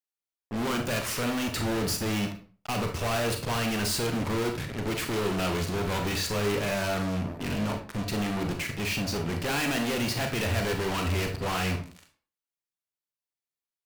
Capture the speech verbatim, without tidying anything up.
weren't that friendly towards the other players playing in a certain group, which we all know is Liv, obviously, um, you know, not continuing with the traditions of the game, and yet he's happy to have everyone here playing